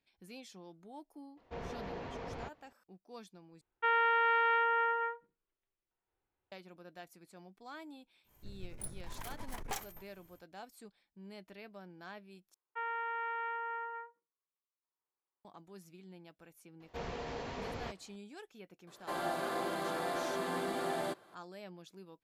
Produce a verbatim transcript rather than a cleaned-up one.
З іншого боку, що не менше у Штатах, у кожному з роботодавців у цьому плані, і є штати, наприклад, де роботодавцю не треба навіть або звільнення працівника. Не знаю, чи Нью-Йорк є таким штатом, але, можливо,